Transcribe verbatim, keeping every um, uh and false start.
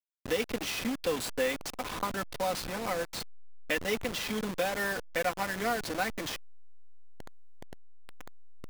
they can shoot those things one hundred plus yards, and they can shoot them better at one hundred yards than I can shoot.